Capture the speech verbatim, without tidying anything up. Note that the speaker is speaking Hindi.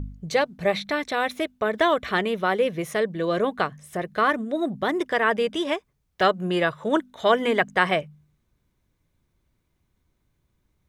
जब भ्रष्टाचार से पर्दा उठाने वाले व्हिसल ब्लोअरों का सरकार मुँह बंद करा देती है तब मेरा ख़ून खौलने लगता है।